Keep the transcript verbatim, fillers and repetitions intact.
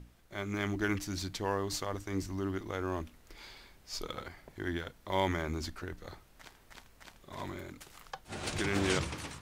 and then we'll get into the tutorial side of things a little bit later on. So here we go. Oh man, there's a creeper. Oh man, get in here.